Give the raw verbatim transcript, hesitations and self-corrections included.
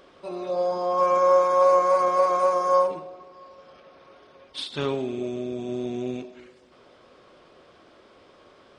الله استووا